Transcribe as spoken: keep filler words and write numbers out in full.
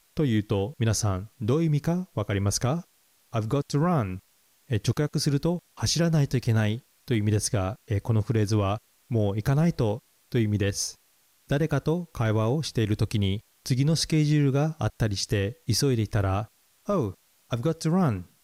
というと、皆さんどういう意味かわかりますか？ I've got to run。直訳すると走らないといけないという意味ですが、このフレーズはもう行かないとという意味です。誰かと会話をしているときに次のスケジュールがあったりして急いでいたら Oh, I've got to run